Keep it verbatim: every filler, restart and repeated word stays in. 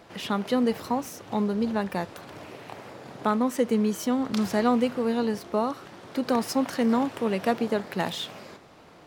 champion de France en deux mille vingt-quatre. Pendant cette émission, nous allons découvrir le sport tout en s'entraînant pour le Capital Clash.